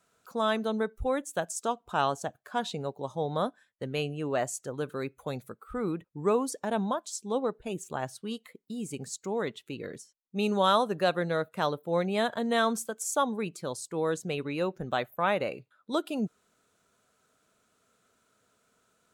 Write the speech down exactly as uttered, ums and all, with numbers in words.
climbed on reports that stockpiles at Cushing, Oklahoma, the main U S delivery point for crude, rose at a much slower pace last week, easing storage fears. Meanwhile, the governor of California announced that some retail stores may reopen by Friday. Looking